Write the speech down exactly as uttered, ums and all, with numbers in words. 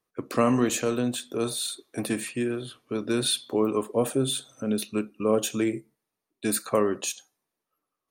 A primary challenge thus interferes with this spoil of office and is largely discouraged.